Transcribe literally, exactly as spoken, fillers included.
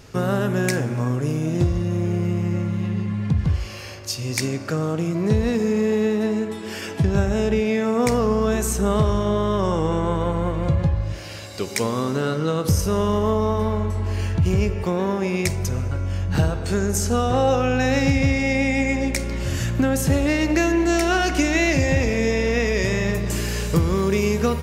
My memory 지직거리는 라디오에서 또 뻔한 럽송 잊고 있던 아픈 설레임 널 생각나게 해. 우리 것